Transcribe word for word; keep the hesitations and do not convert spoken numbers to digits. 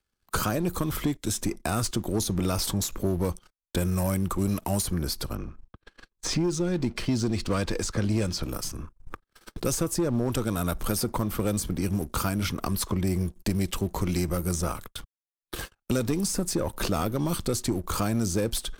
Ukraine-Konflikt ist die erste große Belastungsprobe der neuen grünen Außenministerin. Ziel sei, die Krise nicht weiter eskalieren zu lassen. Das hat sie am Montag in einer Pressekonferenz mit ihrem ukrainischen Amtskollegen Dmytro Kuleba gesagt. Allerdings hat sie auch klargemacht, dass die Ukraine selbst